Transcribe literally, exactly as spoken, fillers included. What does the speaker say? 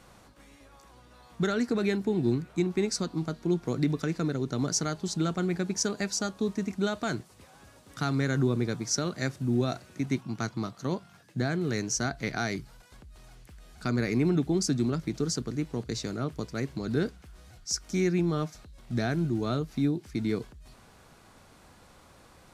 Beralih ke bagian punggung, Infinix Hot empat puluh Pro dibekali kamera utama seratus delapan megapiksel f satu titik delapan, kamera dua megapiksel f dua titik empat makro, dan lensa A I. Kamera ini mendukung sejumlah fitur seperti Professional Portrait Mode, Ski Remove, dan Dual View Video.